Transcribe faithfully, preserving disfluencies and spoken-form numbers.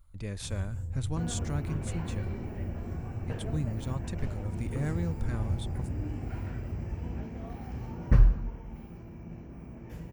Dear Sir, has one striking feature. Its wings are typical of the aerial powers of